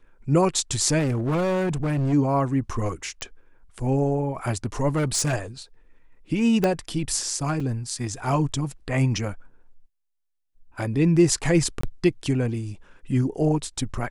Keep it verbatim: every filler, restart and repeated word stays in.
not to say a word when you are reproached, for, as the proverb says, he that keeps silence is out of danger. And in this case particularly, you ought to practice